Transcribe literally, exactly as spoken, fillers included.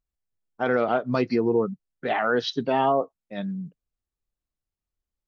I don't know, I might be a little embarrassed about, and